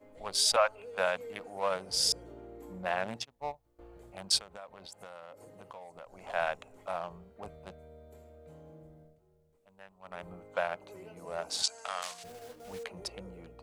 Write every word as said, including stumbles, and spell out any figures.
was such that it was manageable, and so that was the, the goal that we had um, with the. And then when I moved back to the U S, um, we continued